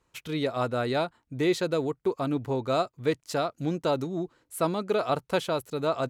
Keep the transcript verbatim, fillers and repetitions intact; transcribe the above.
ರಾಷ್ಟ್ರೀಯ ಆದಾಯ, ದೇಶದ ಒಟ್ಟು ಅನುಭೋಗ, ವೆಚ್ಚ ಮುಂತಾದುವು ಸಮಗ್ರ ಅರ್ಥಶಾಸ್ತ್ರದ